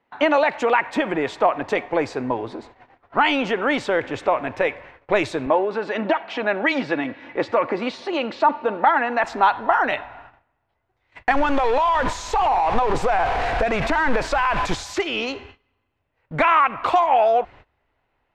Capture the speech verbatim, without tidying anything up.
Intellectual activity is starting to take place in Moses. Range and research is starting to take place in Moses. Induction and reasoning is starting, because he's seeing something burning that's not burning. And when the Lord saw, notice that, that he turned aside to see, God called